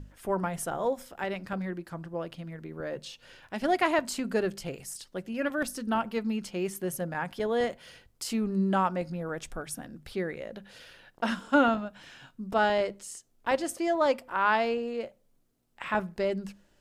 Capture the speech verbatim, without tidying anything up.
for myself. I didn't come here to be comfortable. I came here to be rich. I feel like I have too good of taste. Like the universe did not give me taste this immaculate to not make me a rich person, period. Um, but I just feel like I have been th-